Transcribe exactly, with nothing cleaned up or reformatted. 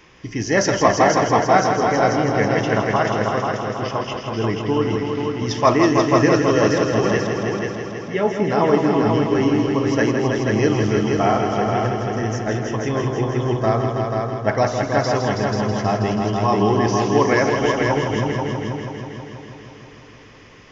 e fizesse a sua parte, a sua parte, porque a minha internet era parte, era parte, puxar o título do eleitor e esfazer as suas escolhas. E ao final, aí do domingo, aí, quando saíram os primeiros resultados, a gente só tem o resultado da classificação, a gente não sabe ainda os valores corretos que vão vir.